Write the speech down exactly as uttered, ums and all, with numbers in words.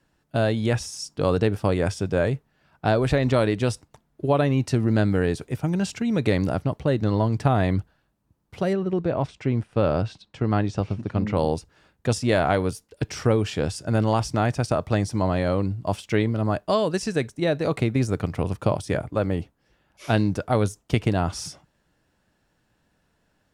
uh, yes, or the day before yesterday, uh, which I enjoyed. It just, what I need to remember is, if I'm going to stream a game that I've not played in a long time, play a little bit off stream first to remind yourself of the controls. Because, yeah, I was atrocious. And then last night I started playing some on my own off stream. And I'm like, oh, this is... Ex yeah, okay, these are the controls, of course. Yeah, let me... And I was kicking ass.